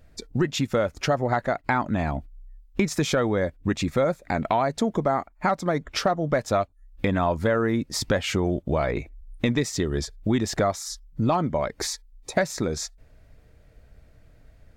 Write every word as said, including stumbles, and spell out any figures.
Richie Firth Travel Hacker out now. It's the show where Richie Firth and I talk about how to make travel better in our very special way. In this series, we discuss Lime bikes, Teslas,